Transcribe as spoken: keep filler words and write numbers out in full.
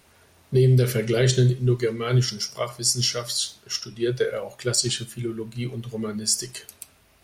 Neben der vergleichenden indogermanischen Sprachwissenschaft studierte er auch klassische Philologie und Romanistik.